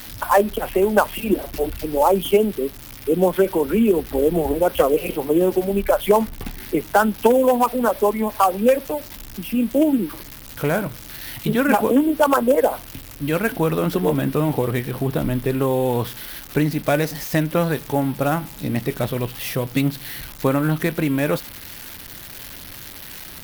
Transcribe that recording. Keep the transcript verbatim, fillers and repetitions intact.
hay que hacer una fila porque no hay gente. Hemos recorrido, podemos ver a través de los medios de comunicación, están todos los vacunatorios abiertos y sin público. Claro. Y yo la recu- única manera. Yo recuerdo en su momento, don Jorge, que justamente los principales centros de compra, en este caso los shoppings, fueron los que primero